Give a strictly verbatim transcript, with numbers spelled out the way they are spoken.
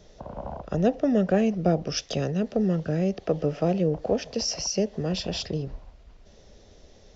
она помогает бабушке она помогает побывали у кошки сосед маша шли